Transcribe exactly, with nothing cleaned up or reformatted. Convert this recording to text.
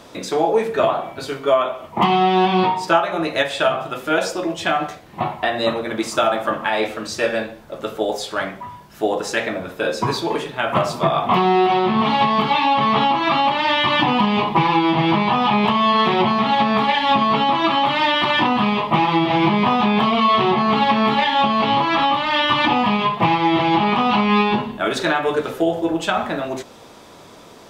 So what we've got is we've got starting on the F sharp for the first little chunk, and then we're going to be starting from A from seven of the fourth string for the second and the third. So this is what we should have thus far. Now we're just going to have a look at the fourth little chunk, and then we'll